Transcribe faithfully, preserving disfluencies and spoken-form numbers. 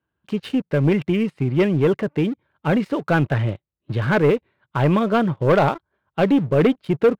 ᱠᱤᱪᱷᱤ Tamil TV serial ᱧᱮᱞ ᱠᱟᱛᱮᱧ ᱟᱹᱲᱤᱥᱚᱜ ᱠᱟᱱ ᱛᱟᱦᱮᱸ ᱡᱟᱦᱟᱸᱨᱮ ᱟᱭᱢᱟ ᱜᱟᱱ ᱦᱚᱲᱟᱜ ᱟᱹᱰᱤ ᱵᱟᱹᱲᱤᱡ ᱪᱤᱛᱟᱹᱨ